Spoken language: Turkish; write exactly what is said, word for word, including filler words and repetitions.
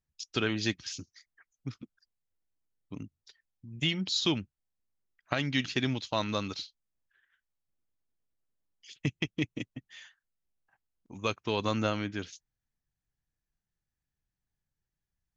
Tutturabilecek misin? Dim sum hangi ülkenin mutfağındandır? Uzak Doğu'dan devam ediyoruz.